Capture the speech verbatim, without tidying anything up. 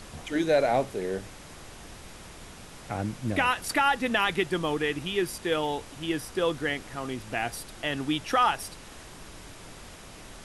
threw that out there. Um, no. Scott Scott did not get demoted. He is still he is still Grant County's best, and we trust